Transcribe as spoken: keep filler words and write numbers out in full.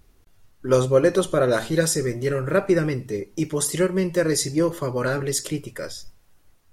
Los boletos para la gira se vendieron rápidamente y posteriormente recibió favorables críticas.